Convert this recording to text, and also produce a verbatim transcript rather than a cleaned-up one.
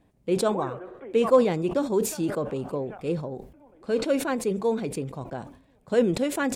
李莊話：被告人亦都好似個被告，幾好。佢推翻證供係正確㗎，佢唔推翻